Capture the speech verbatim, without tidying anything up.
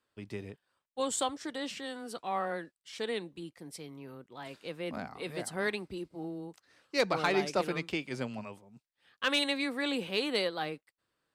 we did it. Well, some traditions are shouldn't be continued. Like if it well, if yeah. it's hurting people. Yeah, but hiding like, stuff you know, in a cake isn't one of them. I mean, if you really hate it, like